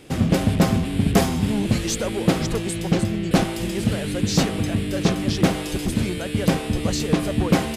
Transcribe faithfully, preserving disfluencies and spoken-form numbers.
Не увидишь того, что не смог изменить. Ты не знаешь, зачем и как дальше мне жить. Все пустые надежды поглощают собой